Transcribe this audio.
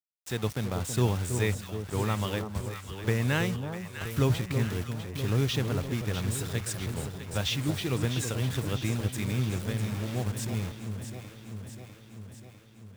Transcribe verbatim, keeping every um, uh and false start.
יוצא דופן בעשור הזה בעולם הראפ. בעיניי, הפלואו של קנדריק, שלא יושב על הביט אלא משחק סביבו, והשילוב שלו בין מסרים חברתיים רציניים לבין הומור עצמי.